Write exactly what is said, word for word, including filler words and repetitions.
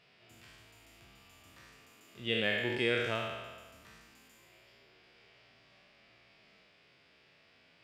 ये MacBook air था।